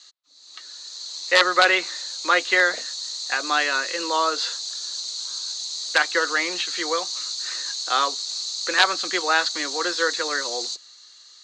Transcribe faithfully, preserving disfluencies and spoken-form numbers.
Hey everybody, Mike here at my uh, in-laws backyard range, if you will. Uh, been having some people ask me, what is their artillery hold?